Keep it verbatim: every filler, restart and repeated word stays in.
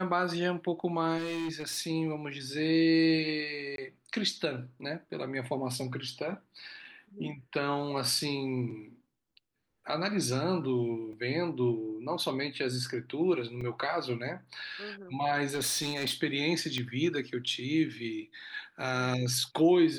base já é um pouco mais, assim, vamos dizer, cristã, né? Pela minha formação cristã. Então, assim, analisando, vendo, não somente as escrituras, no meu caso, né? Uhum. Mas, assim, a experiência de vida que eu tive, as coisas